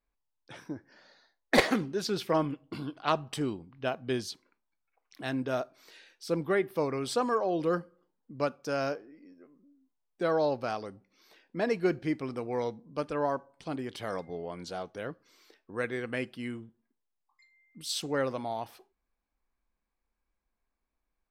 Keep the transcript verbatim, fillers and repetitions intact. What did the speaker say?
This is from obtu dot biz, and uh, some great photos. Some are older, but uh, they're all valid. Many good people in the world, but there are plenty of terrible ones out there, ready to make you swear them off.